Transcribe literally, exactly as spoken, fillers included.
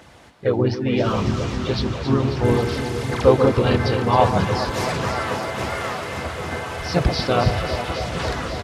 It was the, um, just room full of Boca blends and Malvins. Simple stuff.